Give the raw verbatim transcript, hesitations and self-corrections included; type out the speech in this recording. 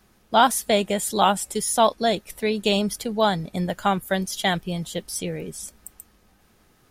Las Vegas lost to Salt Lake three games to one in the Conference Championship Series.